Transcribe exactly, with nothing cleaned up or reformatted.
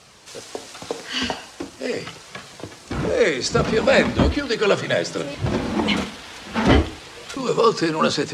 Ehi, ehi, sta piovendo, chiudi quella finestra. Due volte in una settimana.